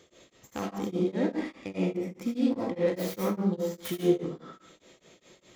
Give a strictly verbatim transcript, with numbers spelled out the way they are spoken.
Stop the video, and the theme of the restaurant was Jewel.